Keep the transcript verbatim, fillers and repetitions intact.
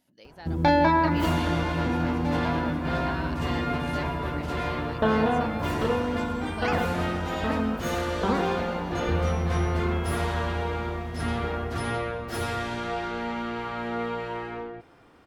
Days I don't I mean uh, and several Christians like that. But